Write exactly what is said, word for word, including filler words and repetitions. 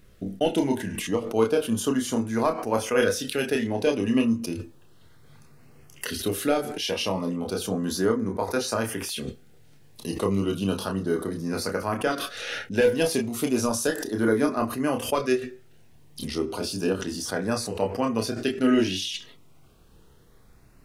ou entomoculture pourrait être une solution durable pour assurer la sécurité alimentaire de l'humanité. Christophe Lave, chercheur en alimentation au Muséum, nous partage sa réflexion. Et comme nous le dit notre ami de Covid dix-neuf cent quatre-vingt-quatre, l'avenir c'est de bouffer des insectes et de la viande imprimée en trois D. Je précise d'ailleurs que les Israéliens sont en pointe dans cette technologie.